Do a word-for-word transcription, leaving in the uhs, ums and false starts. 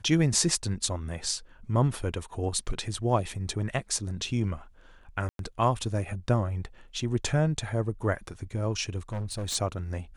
Due insistence on this, Mumford of course put his wife into an excellent humour, and after they had dined, she returned to her regret that the girl should have gone so suddenly,